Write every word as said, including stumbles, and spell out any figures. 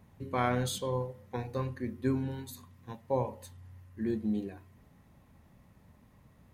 Par un sort pendant que deux monstres emportent Ludmilla.